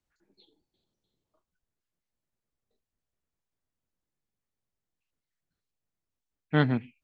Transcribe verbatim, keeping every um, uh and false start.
हम्म हम्म।